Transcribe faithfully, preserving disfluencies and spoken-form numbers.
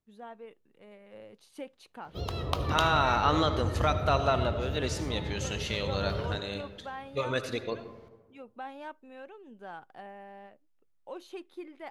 güzel bir e, çiçek çıkar. Ha, anladım. Fraktallarla böyle resim mi yapıyorsun şey olarak, Yok hani yok ben geometrik ol. yapmıyorum. Yok ben yapmıyorum da e, o şekilde